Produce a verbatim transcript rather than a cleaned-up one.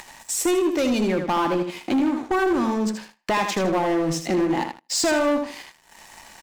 Same thing in your body, and your hormones, that's your wireless internet. So